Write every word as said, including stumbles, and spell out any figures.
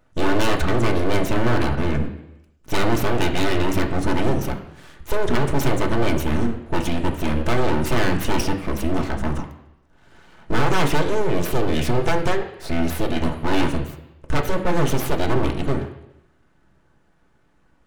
有没有常在你面前露脸的人？假如想给别人留下不错的印象，经常出现在他面前，会是一个简单有效、切实可行的好方法。老大学英语系女生丹丹是系里的活跃分子，她几乎认识系里的每一个人。